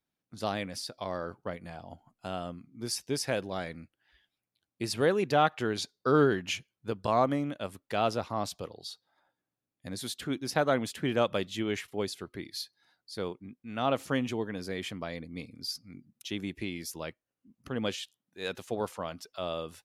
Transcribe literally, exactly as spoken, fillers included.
Zionists are right now. Um, this this headline: Israeli doctors urge the bombing of Gaza hospitals. And this was tw- this headline was tweeted out by Jewish Voice for Peace. So n- not a fringe organization by any means. J V P is like pretty much at the forefront of